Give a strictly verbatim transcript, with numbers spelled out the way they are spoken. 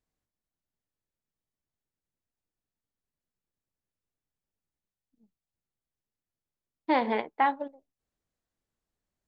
হ্যাঁ হ্যাঁ, তাহলে